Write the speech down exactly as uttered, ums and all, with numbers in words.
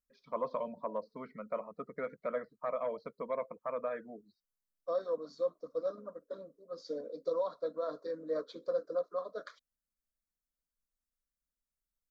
تخلصه او ما خلصتوش، ما انت لو حطيته كده في التلاجة في الحر او سبته بره في الحر ده هيبوظ. ايوه بالظبط، فده اللي انا بتكلم فيه. بس انت لوحدك بقى هتعمل ايه؟ هتشيل تلات آلاف لوحدك؟